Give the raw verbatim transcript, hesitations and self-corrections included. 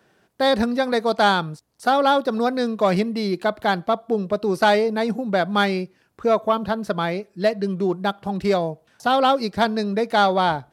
แต่ถึงอย่างไรก็ตามชาวลาวจำนวนหนึ่งก็เห็นดีกับการปรับปรุงประตูไซในรูปแบบใหม่เพื่อความทันสมัยและดึงดูดนักท่องเที่ยวชาวลาวอีกท่านหนึ่งได้กล่าวว่า